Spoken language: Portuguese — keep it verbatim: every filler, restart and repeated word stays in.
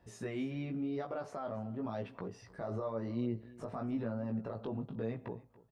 Esses aí me abraçaram demais, pô. Esse casal aí, essa família, né, me tratou muito bem, pô.